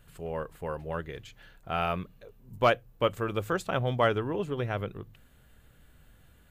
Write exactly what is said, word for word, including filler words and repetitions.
for for a mortgage. Um, but but for the first time home buyer, the rules really haven't